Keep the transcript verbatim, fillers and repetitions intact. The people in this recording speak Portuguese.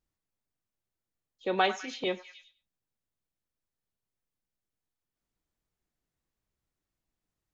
que eu mais assistia.